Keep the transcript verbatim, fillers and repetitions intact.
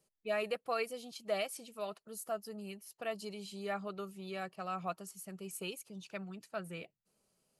E aí depois a gente desce de volta para os Estados Unidos para dirigir a rodovia, aquela Rota sessenta e seis, que a gente quer muito fazer.